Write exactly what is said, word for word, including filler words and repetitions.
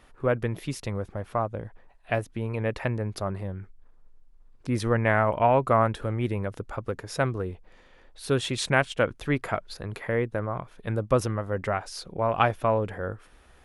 who had been feasting with my father, as being in attendance on him. These were now all gone to a meeting of the public assembly, so she snatched up three cups and carried them off in the bosom of her dress, while I followed her.